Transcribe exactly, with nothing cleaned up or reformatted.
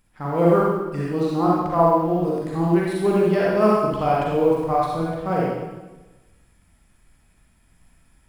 However, it was not probable that the convicts would have yet left the plateau of Prospect Height.